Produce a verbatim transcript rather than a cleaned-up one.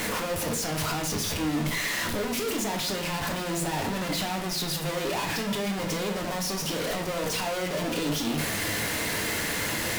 growth itself causes pain. What we think is actually happening is that when a child is just very active during the day, the muscles get a little tired and achy.